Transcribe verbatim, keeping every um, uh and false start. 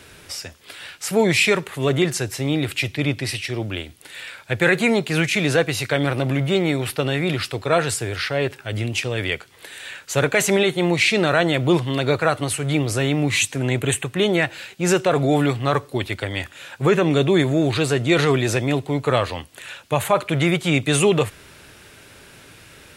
Свой ущерб владельцы оценили в четыре тысячи рублей. Оперативники изучили записи камер наблюдения и установили, что кражи совершает один человек. сорокасемилетний мужчина ранее был многократно судим за имущественные преступления и за торговлю наркотиками. В этом году его уже задерживали за мелкую кражу. По факту девяти эпизодов